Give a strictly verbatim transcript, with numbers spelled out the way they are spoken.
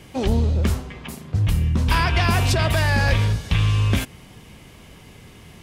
I got your back.